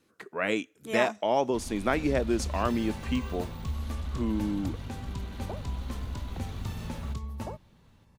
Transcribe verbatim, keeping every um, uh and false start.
right? Yeah. That all those things. Now you have this army of people who